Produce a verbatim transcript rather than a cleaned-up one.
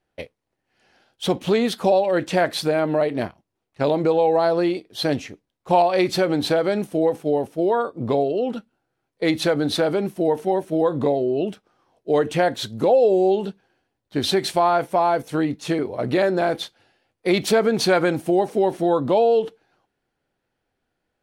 So please call or text them right now. Tell them Bill O'Reilly sent you. Call eight seven seven, four four four, GOLD, eight seven seven, four four four, GOLD, or text GOLD to six five five three two. Again, that's eight seven seven, four four four, GOLD,